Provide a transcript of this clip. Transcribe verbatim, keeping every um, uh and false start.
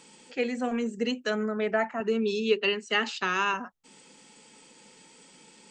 Aqueles homens gritando no meio da academia, querendo se achar.